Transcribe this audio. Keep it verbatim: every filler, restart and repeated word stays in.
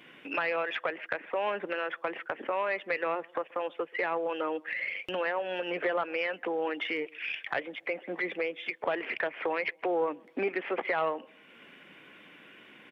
maiores qualificações ou menores qualificações, melhor situação social ou não. Não é um nivelamento onde a gente tem simplesmente qualificações por nível social